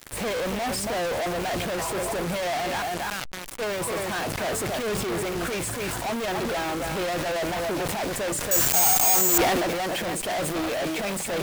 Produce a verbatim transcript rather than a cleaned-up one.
hit in Moscow on the metro system here, and, and serious attack, uh, security was increased on the underground here. There are metal detectors uh, on the, uh, the entrance to every uh, train station.